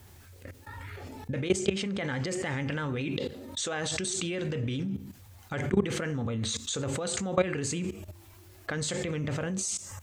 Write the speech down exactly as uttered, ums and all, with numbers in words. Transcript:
The base station can adjust the antenna weight so as to steer the beam at two different mobiles. So the first mobile receive constructive interference